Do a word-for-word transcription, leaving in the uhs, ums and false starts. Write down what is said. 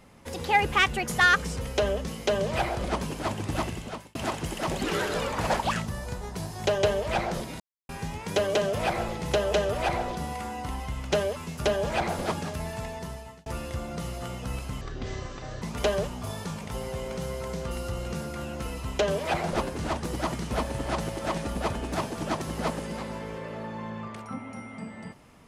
To carry Patrick's socks.